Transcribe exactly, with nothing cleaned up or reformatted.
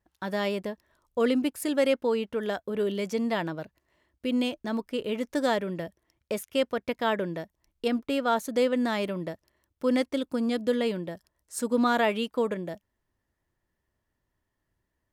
അതായത് ഒളിമ്പിക്സിൽ വരെ പോയിട്ടുള്ള ഒരു ലെജൻഡാണവർ. പിന്നെ നമുക്ക് എഴുത്തുകാരുണ്ട്, S K പൊറ്റക്കാടുണ്ട്, M T Vasudevan നായരുണ്ട്, പുനത്തിൽ കുഞ്ഞബ്ദുള്ളയുണ്ട്, സുകുമാർ അഴീക്കോടുണ്ട്.